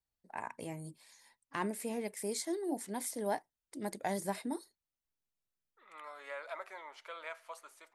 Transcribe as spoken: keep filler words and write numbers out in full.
أ- يعني اعمل فيها ريلاكسيشن وفي نفس الوقت ما تبقاش زحمة. هي الاماكن المشكله اللي هي في فصل الصيف